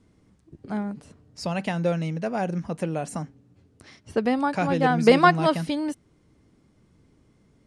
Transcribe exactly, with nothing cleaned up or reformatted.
Evet. Sonra kendi örneğimi de verdim hatırlarsan. İşte benim aklıma gel benim aklıma film